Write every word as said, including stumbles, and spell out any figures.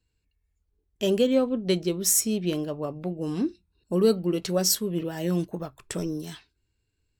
Engeri obudde gye busiibye nga bwa bbugumu, olw'eggulo tewasuubirwayo nkuba kutonnya.